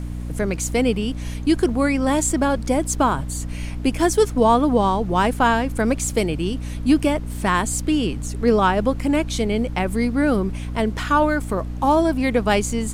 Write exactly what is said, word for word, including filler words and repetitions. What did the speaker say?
From Xfinity, you could worry less about dead spots. Because with wall-to-wall Wi-Fi from Xfinity, you get fast speeds, reliable connection in every room, and power for all of your devices